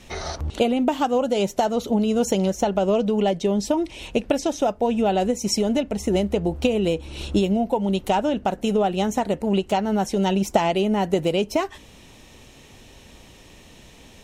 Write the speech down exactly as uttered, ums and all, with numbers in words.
El embajador de Estados Unidos en El Salvador, Douglas Johnson, expresó su apoyo a la decisión del presidente Bukele y en un comunicado el partido Alianza Republicana Nacionalista Arena de Derecha